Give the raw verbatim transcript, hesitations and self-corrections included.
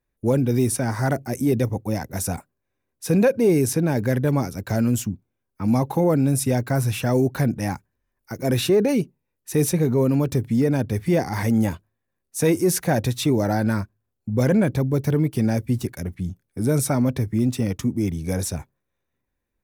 wanda zai sa har a iya dafa ƙwai a ƙasa. Sun daɗe suna gardama a tsakaninsu, amma kowannensu ya kasa shawo kan ɗaya. A ƙarshe dai sai suka ga wani matafiyi yana tafiya a hanya. Sai iska ta ce wa rana, bari na tabbatar miki na fi ki ƙarfi, zan sa matafiyin can ya tuɓe rigarsa.